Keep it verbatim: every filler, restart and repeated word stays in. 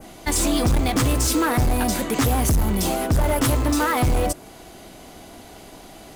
I see you in that bitch smiling. I put the gas on it, but I kept the mileage.